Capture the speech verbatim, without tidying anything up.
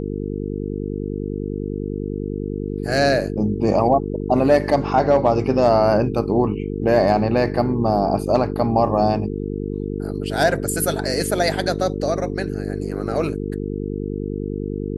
ها. اد- هو انا ليا كام حاجة وبعد كده انت تقول. لا يعني ليا كام، اسألك كام مرة يعني. مش عارف، بس اسأل اسأل اي حاجة طب تقرب منها يعني، ما انا اقول لك.